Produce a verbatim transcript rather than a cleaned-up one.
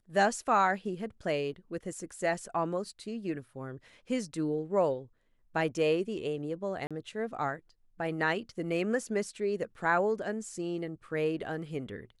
Thus far he had played, with a success almost too uniform, his dual role. By day the amiable amateur of art, by night the nameless mystery that prowled unseen and preyed unhindered.